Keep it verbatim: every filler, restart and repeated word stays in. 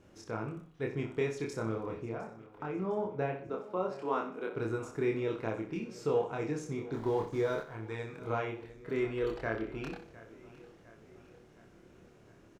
It's done. Let me paste it somewhere over here. I know that the first one represents cranial cavity, so I just need to go here and then write cranial cavity.